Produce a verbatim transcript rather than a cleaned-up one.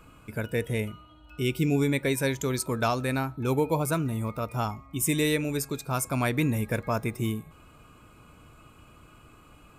करते थे। एक ही मूवी में कई सारी स्टोरीज को डाल देना लोगों को हजम नहीं होता था, इसीलिए ये मूवीज कुछ खास कमाई भी नहीं कर पाती थी।